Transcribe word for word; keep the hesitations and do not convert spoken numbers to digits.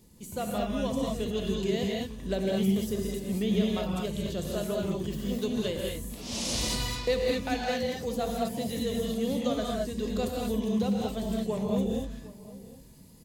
Issa Malou, ancien fermier de guerre, la ministre s'est exprimée hier mardi à Kinshasa lors du briefing de presse. Et puis alerte aux avancées des éruptions dans la cité de Kasumulunda, province du Kwango.